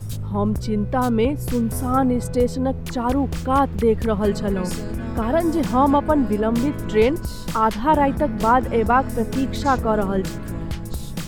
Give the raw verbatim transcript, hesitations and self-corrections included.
हम चिंता में सुनसान स्टेशनक चारू कात देख रहल छलहुँ, कारण जे हम अपन विलम्बित ट्रेन आधा रातिक बाद अयबाक प्रतीक्षा कऽ रहल छी।